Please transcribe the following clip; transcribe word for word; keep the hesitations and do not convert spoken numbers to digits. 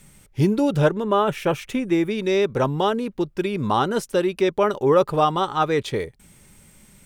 હિન્દુ ધર્મમાં ષષ્ઠી દેવીને બ્રહ્માની પુત્રી માનસ તરીકે પણ ઓળખવામાં આવે છે.